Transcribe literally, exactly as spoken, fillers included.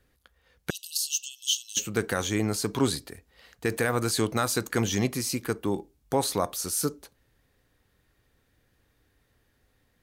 Петър също имаше нещо да каже и на съпрузите. Те трябва да се отнасят към жените си като по-слаб със съд.